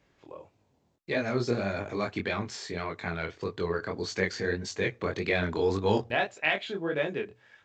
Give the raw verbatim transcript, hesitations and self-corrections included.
flow. Yeah, that was a, a lucky bounce. You know, it kind of flipped over a couple sticks here in the stick, but again, a goal's a goal. That's actually where it ended.